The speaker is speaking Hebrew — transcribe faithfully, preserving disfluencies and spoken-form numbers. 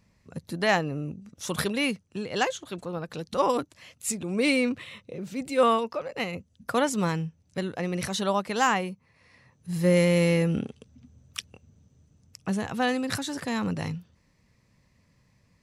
אתה יודע, שולחים לי, אליי שולחים כל הזמן הקלטות, צילומים, וידאו, כל מיני, כל הזמן. ואני מניחה שלא רק אליי. ו... אז, אבל אני מניחה שזה קיים עדיין.